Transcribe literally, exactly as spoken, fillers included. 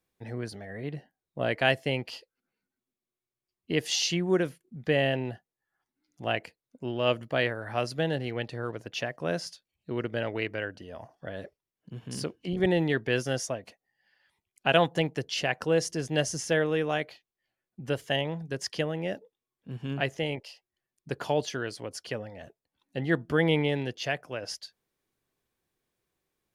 who is married. Like, I think if she would have been like loved by her husband and he went to her with a checklist, it would have been a way better deal, right? Mm-hmm. So even in your business, like, I don't think the checklist is necessarily like the thing that's killing it. Mm-hmm. I think the culture is what's killing it. And you're bringing in the checklist